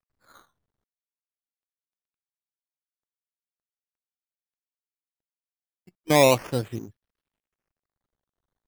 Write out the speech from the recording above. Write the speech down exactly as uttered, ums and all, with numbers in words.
Nossa, gente.